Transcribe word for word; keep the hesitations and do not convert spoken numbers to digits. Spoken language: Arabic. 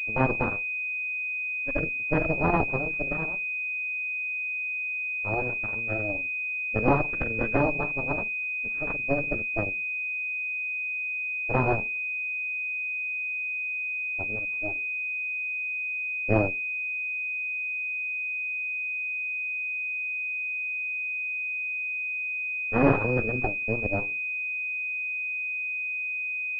الأربعة الغلط ممكن نعرف هقولك إنه دلوقتي اللي جاوب واحدة غلط يتحسب بوينت للتاني غلط. طب نشوف يلا ايه يا عم اللي انت بتقوله ده؟